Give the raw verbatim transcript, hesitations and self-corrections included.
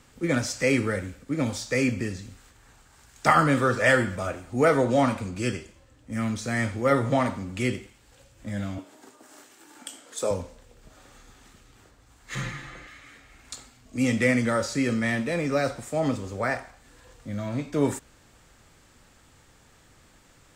We're going to stay ready. We're going to stay busy. Thurman versus everybody. Whoever wanted can get it. You know what I'm saying? Whoever wanted can get it. You know? So, me and Danny Garcia, man. Danny's last performance was whack. You know, he threw a